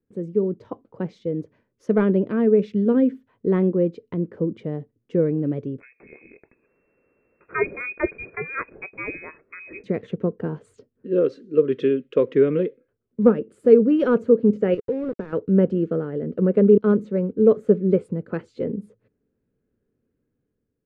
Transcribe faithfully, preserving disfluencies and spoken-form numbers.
as your top questions surrounding Irish life, language and culture during the medieval. Your extra podcast. Yeah, it's lovely to talk to you, Emily. Right, so we are talking today all about medieval Ireland, and we're going to be answering lots of listener questions.